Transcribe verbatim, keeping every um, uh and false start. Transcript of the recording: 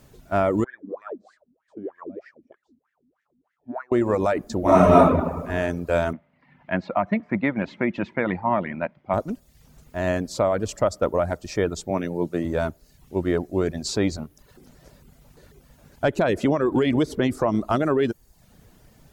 uh, really we relate to one another, and um, and so I think forgiveness features fairly highly in that department, and so I just trust that what I have to share this morning will be uh, will be a word in season. Okay, if you want to read with me from, I'm going to read